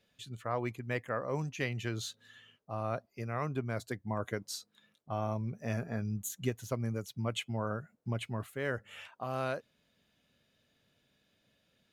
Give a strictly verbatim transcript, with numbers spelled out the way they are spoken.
for how we could make our own changes uh, in our own domestic markets um, and, and get to something that's much more, much more fair. Uh,